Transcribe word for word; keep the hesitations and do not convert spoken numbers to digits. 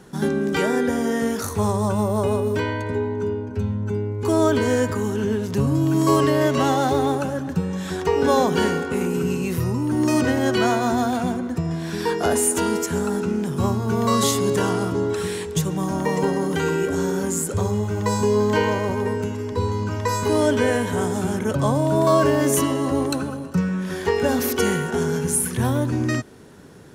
منگل خواب گل گلدون من، ماه ایوون من، از تو تنها شدم چو ماهی از آب. گل هر آرزو رفته از رنگ